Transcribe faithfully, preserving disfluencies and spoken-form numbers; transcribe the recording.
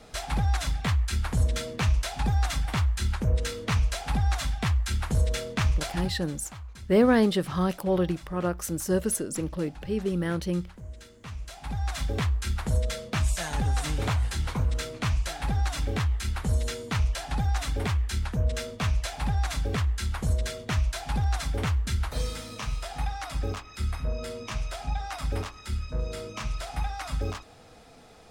Applications. Their range of high-quality products and services include P V mounting,